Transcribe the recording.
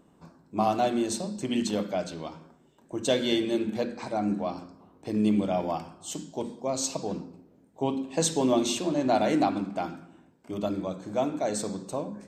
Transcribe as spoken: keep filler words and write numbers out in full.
마하나임에서 드빌지역까지와 골짜기에 있는 벳하람과 벳니므라와 숲곳과 사본 곧 헤스본 왕 시온의 나라의 남은 땅 요단과 그 강가에서부터